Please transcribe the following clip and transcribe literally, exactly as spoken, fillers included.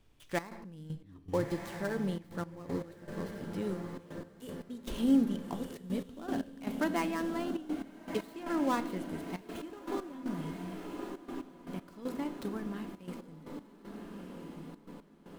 distract me or deter me from what we were supposed to do, it became the ultimate plug. And for that young lady, if she ever watches this, that beautiful young lady that closed that door in my face